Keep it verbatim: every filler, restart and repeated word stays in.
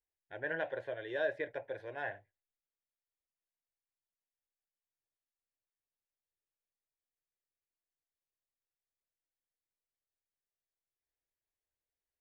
Al menos la personalidad de ciertos personajes.